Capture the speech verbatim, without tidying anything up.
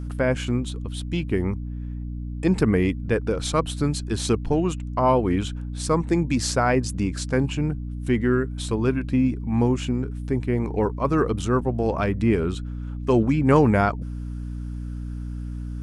fashions of speaking intimate that the substance is supposed always something besides the extension, figure, solidity, motion, thinking, or other observable ideas, though we know not